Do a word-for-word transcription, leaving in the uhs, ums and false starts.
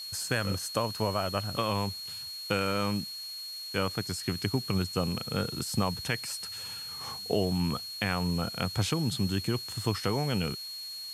sämsta av två världar här. Ja. Uh, jag har faktiskt skrivit ihop en liten uh, snabb text om en person som dyker upp för första gången nu